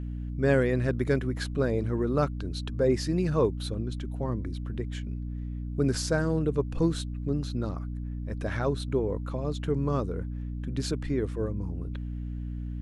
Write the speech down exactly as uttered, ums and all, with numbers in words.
Marian had begun to explain her reluctance to base any hopes on Mister Quarmby's prediction, when the sound of a postman's knock at the house door caused her mother to disappear for a moment.